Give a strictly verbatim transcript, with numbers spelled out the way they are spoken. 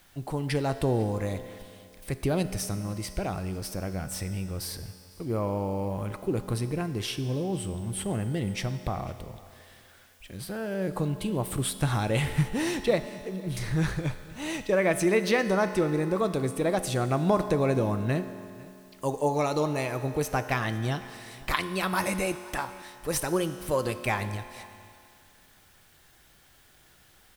un congelatore. Effettivamente stanno disperati queste ragazze, i Migos. Proprio il culo è così grande e scivoloso, non sono nemmeno inciampato. Cioè, se continuo a frustare. cioè, cioè, ragazzi, leggendo un attimo mi rendo conto che questi ragazzi ce l'hanno a morte con le donne. O, o con la donna, o con questa cagna. Cagna maledetta! Questa pure in foto è cagna.